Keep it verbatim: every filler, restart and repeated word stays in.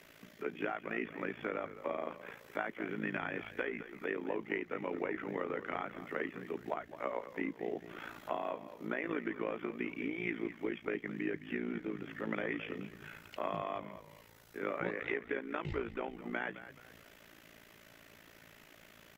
the Japanese, when they set up uh, factories in the United States, they locate them away from where there are concentrations of black uh, people, uh, mainly because of the ease with which they can be accused of discrimination. Um, you know, if their numbers don't match